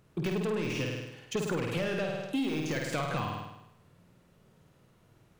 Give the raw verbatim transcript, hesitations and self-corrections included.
give a donation. Just go to Canada E H X dot com.